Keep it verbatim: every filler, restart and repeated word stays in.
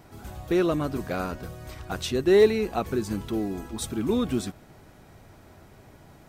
Pela madrugada, a tia dele apresentou os prelúdios e